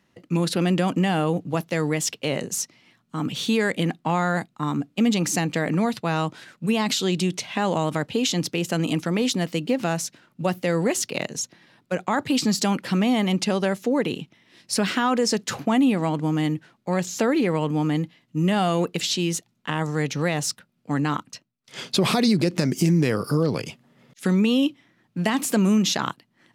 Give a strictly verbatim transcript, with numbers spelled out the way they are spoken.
Most women don't know what their risk is. Um, here in our um, imaging center at Northwell, we actually do tell all of our patients, based on the information that they give us, what their risk is. But our patients don't come in until they're forty. So how does a twenty-year-old woman or a thirty-year-old woman know if she's average risk or not? So how do you get them in there early? For me, that's the moonshot.